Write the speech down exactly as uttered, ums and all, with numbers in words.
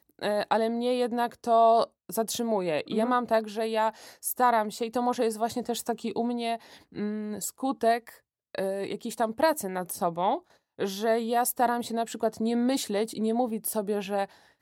ale mnie jednak to zatrzymuje. I mhm. ja mam tak, że ja staram się, i to może jest właśnie też taki u mnie mm, skutek y, jakiejś tam pracy nad sobą, że ja staram się na przykład nie myśleć i nie mówić sobie, że